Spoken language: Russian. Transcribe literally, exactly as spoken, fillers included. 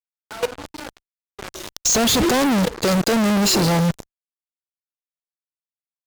Саша Таня, тнт новый сезон.